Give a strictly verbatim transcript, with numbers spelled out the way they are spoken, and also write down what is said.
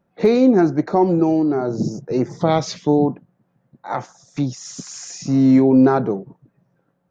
Pain has become known as a fast food aficionado.